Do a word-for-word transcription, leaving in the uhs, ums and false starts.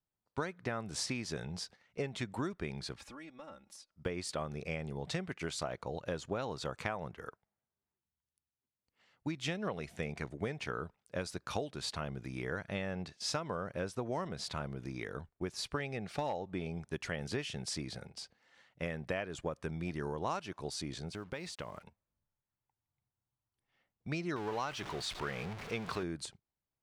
Break down the seasons into groupings of three months based on the annual temperature cycle as well as our calendar. We generally think of winter as the coldest time of the year and summer as the warmest time of the year, with spring and fall being the transition seasons, and that is what the meteorological seasons are based on. Meteorological spring includes